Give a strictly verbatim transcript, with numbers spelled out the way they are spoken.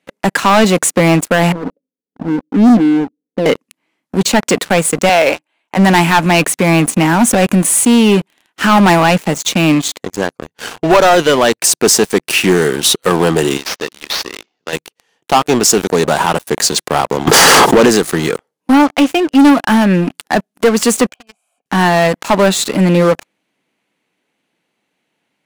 a college experience where I had an email that we checked it twice a day, and then I have my experience now, so I can see how my life has changed. Exactly. What are the like specific cures or remedies that you see? Like talking specifically about how to fix this problem. What is it for you? Well, I think, you know, um, uh, there was just a piece uh, published in the New York